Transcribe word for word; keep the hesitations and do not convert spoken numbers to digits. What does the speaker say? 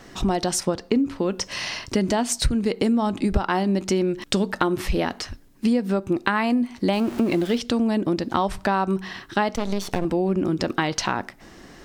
Nochmal das Wort Input, denn das tun wir immer und überall mit dem Druck am Pferd. Wir wirken ein, lenken in Richtungen und in Aufgaben, reiterlich am Boden und im Alltag.